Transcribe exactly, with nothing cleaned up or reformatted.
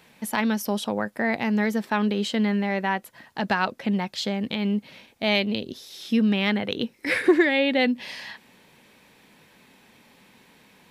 Yes, I'm a social worker, and there's a foundation in there that's about connection and and humanity, right? And